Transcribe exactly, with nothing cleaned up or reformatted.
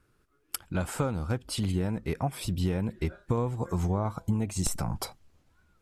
La faune reptilienne et amphibienne est pauvre voire inexistante.